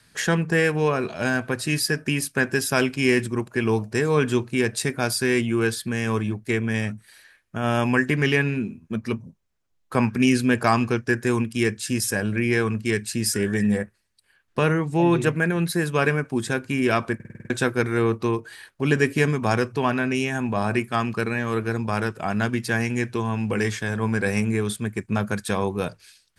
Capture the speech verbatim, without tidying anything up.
सक्षम थे वो पच्चीस से तीस पैंतीस साल की एज ग्रुप के लोग थे, और जो कि अच्छे खासे यूएस में और यूके में मल्टी मिलियन मतलब कंपनीज में काम करते थे। उनकी अच्छी सैलरी है, उनकी अच्छी सेविंग है। पर वो हाँ जी। जब मैंने उनसे इस बारे में पूछा कि आप इतना अच्छा कर रहे हो, तो बोले देखिए हमें भारत तो आना नहीं है, हम बाहर ही काम कर रहे हैं, और अगर हम भारत आना भी चाहेंगे तो हम बड़े शहरों में रहेंगे, उसमें कितना खर्चा होगा।